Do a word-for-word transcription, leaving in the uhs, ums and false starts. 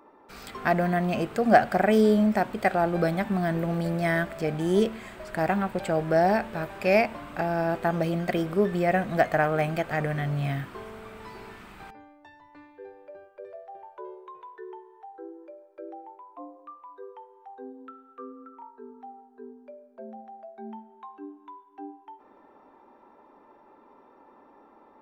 Adonannya itu nggak kering tapi terlalu banyak mengandung minyak. Jadi sekarang aku coba pakai uh, tambahin terigu biar nggak terlalu lengket adonannya.